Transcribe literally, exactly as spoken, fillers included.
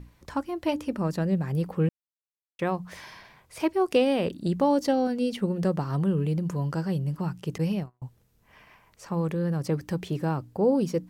턱앤패티 버전을 많이 골랐죠. 새벽에 이 버전이 조금 더 마음을 울리는 무언가가 있는 것 같기도 해요. 서울은 어제부터 비가 왔고 이제